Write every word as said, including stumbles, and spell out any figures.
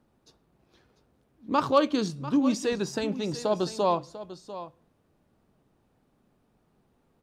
Machlokes, do we say the same thing? Sabah saw.